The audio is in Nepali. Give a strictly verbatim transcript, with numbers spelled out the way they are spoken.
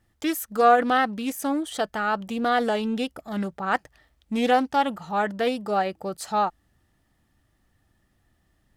छत्तिसगढमा बिसौँ शताब्दीमा लैङ्गिक अनुपात निरन्तर घट्दै गएको छ।